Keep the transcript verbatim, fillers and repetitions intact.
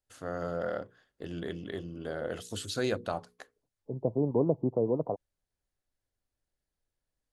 في ال ال ال الخصوصيه بتاعتك. انت فين؟ بقول لك ايه، طيب بقول لك على